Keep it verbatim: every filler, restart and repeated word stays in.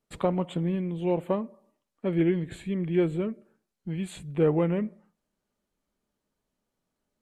Tqamutnin ẓurfa ad ilin deg-s yimedyazen d yiseddawanen.